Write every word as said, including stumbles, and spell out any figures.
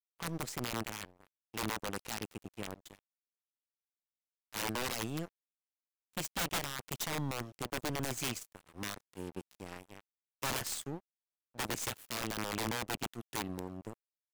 quando se ne andranno le nuvole cariche di pioggia. Allora io ti spiegherò che c'è un monte dove non esistono morte e vecchiaia, e lassù, dove si affollano le nube di tutto il mondo,